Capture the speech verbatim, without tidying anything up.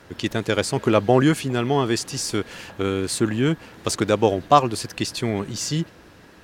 qui est intéressant que la banlieue finalement investisse euh, ce lieu, parce que d'abord on parle de cette question ici,